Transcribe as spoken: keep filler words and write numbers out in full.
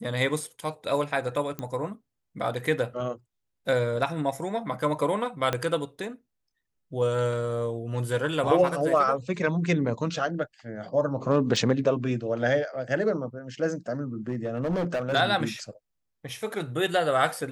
يعني هي بص بتحط اول حاجه طبقه مكرونه، بعد كده اه. آه لحمه مفرومه، بعد كده مكرونه، بعد كده بيضتين و... وموتزاريلا بقى هو وحاجات زي هو على كده. فكره ممكن ما يكونش عاجبك في حوار المكرونه بالبشاميل ده البيض، ولا هي غالبا ما- مش لازم تعمل بالبيض يعني، هم ما بتعملهاش لا لا بالبيض مش بصراحه. مش فكره بيض، لا ده بالعكس.